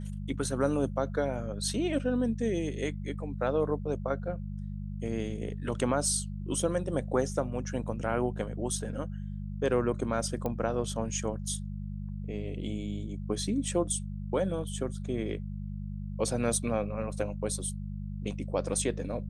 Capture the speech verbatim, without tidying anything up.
Y pues hablando de paca, sí, realmente he, he comprado ropa de paca. Eh, lo que más, usualmente me cuesta mucho encontrar algo que me guste, ¿no? Pero lo que más he comprado son shorts. Eh, y pues sí, shorts buenos, shorts que, o sea, no, es- no, no los tengo puestos veinticuatro siete, ¿no?